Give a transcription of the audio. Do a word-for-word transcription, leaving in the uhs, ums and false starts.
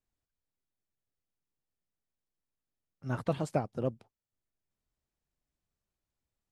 انا هختار حسني عبد ربه.